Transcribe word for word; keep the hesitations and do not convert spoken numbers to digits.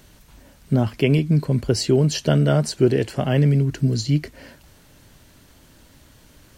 Nach gängigen Kompressionsstandards würde etwa eine Minute Musik